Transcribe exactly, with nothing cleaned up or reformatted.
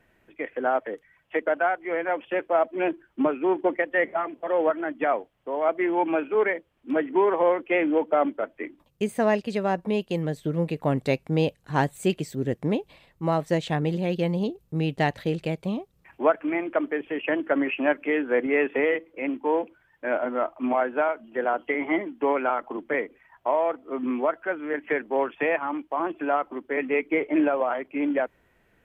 उसके खिलाफ है। ठेकेदार जो है ना सिर्फ अपने मजदूर को कहते हैं काम करो वरना जाओ, तो अभी वो मजदूर है, मजबूर हो के वो काम करते हैं। इस सवाल के जवाब में कि इन मजदूरों के कॉन्ट्रैक्ट में हादसे की सूरत में मुआवजा शामिल है या नहीं, मीर दादखेल कहते हैं वर्कमैन कंपनसेशन कमिश्नर के जरिए से इनको मुआवजा दिलाते हैं दो लाख रुपए, और वर्कर्स वेलफेयर बोर्ड से हम पाँच लाख रुपए लेके इन लवाहिकीन